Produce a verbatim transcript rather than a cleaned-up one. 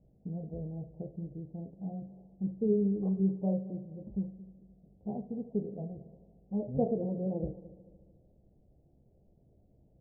You know, very nice taking decent and, and seeing all these both pieces of things. Actually, just keep it running. I'll stop it all there.